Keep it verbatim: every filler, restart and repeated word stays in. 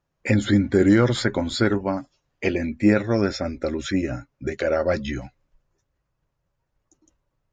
En su interior se conserva el "Entierro de Santa Lucía" de Caravaggio.